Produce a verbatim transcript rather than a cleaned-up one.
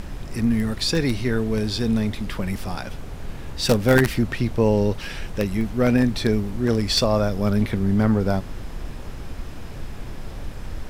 in New York City here was in nineteen twenty-five. So very few people that you run into really saw that one and can remember that.